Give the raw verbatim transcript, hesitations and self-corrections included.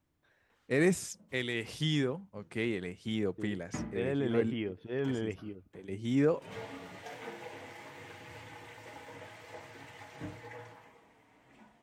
Eres elegido, ok, elegido, Sí, pilas. ser el Elegido, el- elegido, ser el sí, elegido. elegido.